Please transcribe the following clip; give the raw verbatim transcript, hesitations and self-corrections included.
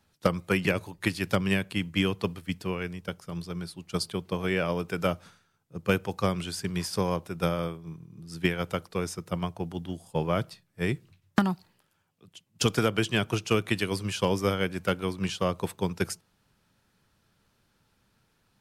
tam príde, ako keď je tam nejaký biotop vytvorený, tak samozrejme súčasťou toho je, ale teda predpokladám, že si myslela teda zvieratá, ktoré sa tam ako budú chovať, hej? Áno. Čo teda bežne, ako človek, keď rozmýšľa o záhrade, tak rozmýšľa ako v kontexte